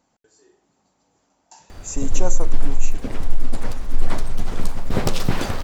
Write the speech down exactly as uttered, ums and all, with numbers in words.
сейчас отключи